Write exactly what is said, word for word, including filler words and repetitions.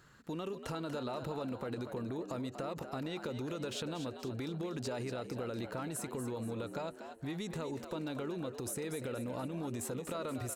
ಪುನರುತ್ಥಾನದ ಲಾಭವನ್ನು ಪಡೆದುಕೊಂಡು ಅಮಿತಾಭ್ ಅನೇಕ ದೂರದರ್ಶನ ಮತ್ತು ಬಿಲ್ಬೋರ್ಡ್ ಜಾಹೀರಾತುಗಳಲ್ಲಿ ಕಾಣಿಸಿಕೊಳ್ಳುವ ಮೂಲಕ ವಿವಿಧ ಉತ್ಪನ್ನಗಳು ಮತ್ತು ಸೇವೆಗಳನ್ನು ಅನುಮೋದಿಸಲು ಪ್ರಾರಂಭಿಸಿದರು.